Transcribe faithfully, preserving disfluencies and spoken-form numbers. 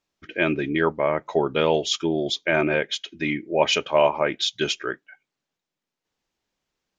And the nearby Cordell Schools annexed the Ouachita Heights district.